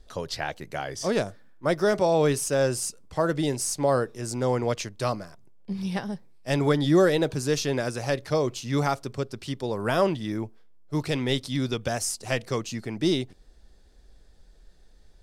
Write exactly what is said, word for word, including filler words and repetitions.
Coach Hackett guys. Oh, yeah. My grandpa always says part of being smart is knowing what you're dumb at. Yeah. And when you're in a position as a head coach, you have to put the people around you who can make you the best head coach you can be.